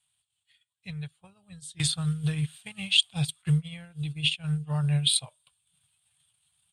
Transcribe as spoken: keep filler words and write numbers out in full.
In the following season they finished as Premier Division runners-up.